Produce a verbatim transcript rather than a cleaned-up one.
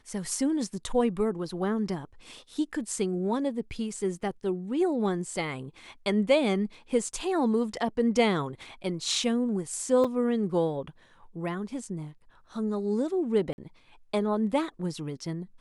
So soon as the toy bird was wound up, he could sing one of the pieces that the real one sang, and then his tail moved up and down and shone with silver and gold. Round his neck hung a little ribbon, and on that was written,